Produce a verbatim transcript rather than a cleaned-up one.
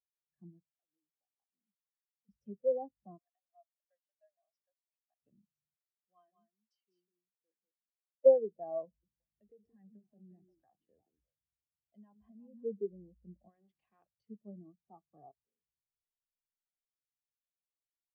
come with a reset button. Just take your left thumb and rub the bridge of their nose for three seconds. One, two, three. There we go. A good time for some neck scratches. And now Penny is reviewing with some Orange Cat two point oh software updates.